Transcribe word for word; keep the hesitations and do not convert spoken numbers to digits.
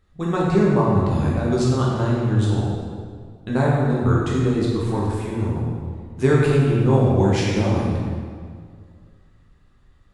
When my dear Mama died, I was not nine years old, and I remember two days before the funeral, there came to Knoll where she died.